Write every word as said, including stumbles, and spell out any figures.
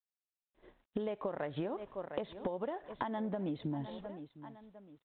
L'ecoregió és pobra en endemismes.